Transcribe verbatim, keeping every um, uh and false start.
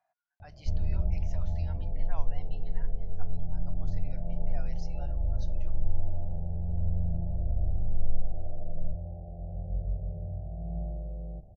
Allí estudió exhaustivamente la obra de Miguel Ángel, afirmando posteriormente haber sido alumno suyo.